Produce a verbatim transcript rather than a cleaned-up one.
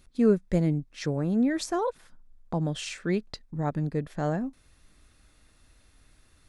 You have been enjoying yourself?" almost shrieked Robin Goodfellow.